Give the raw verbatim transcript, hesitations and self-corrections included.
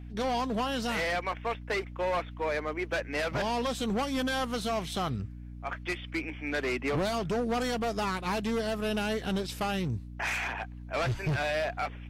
Go on, why is that? Uh, my first time caller, Scotty. I'm a wee bit nervous. Oh, listen, what are you nervous of, son? I'm just speaking from the radio. Well, don't worry about that. I do it every night and it's fine. Listen, uh, I've